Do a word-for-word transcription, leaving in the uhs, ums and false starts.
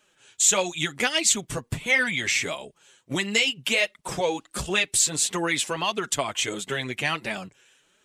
So your guys who prepare your show, when they get, quote, clips and stories from other talk shows during the countdown,